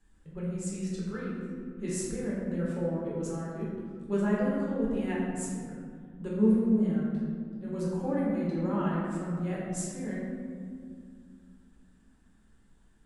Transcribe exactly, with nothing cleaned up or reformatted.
when he ceased to breathe. His spirit, therefore, it was argued, was identical with the atmosphere, the moving wind, and was accordingly derived from the atmospheric